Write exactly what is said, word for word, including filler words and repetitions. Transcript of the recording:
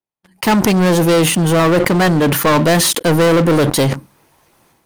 Camping reservations are recommended for best availability.